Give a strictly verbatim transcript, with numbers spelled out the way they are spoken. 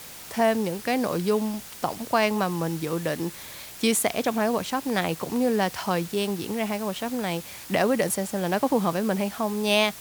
thêm những cái nội dung tổng quan mà mình dự định chia sẻ trong hai cái workshop này, cũng như là thời gian diễn ra hai cái workshop này để quyết định xem xem là nó có phù hợp với mình hay không nha.